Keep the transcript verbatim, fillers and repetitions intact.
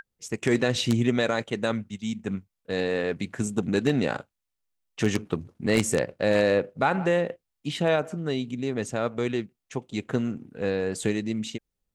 İşte köyden şehri merak eden biriydim. Ee, bir kızdım dedin ya. Çocuktum. Neyse. Ee, ben de iş hayatımla ilgili mesela böyle çok yakın e, söylediğim bir şey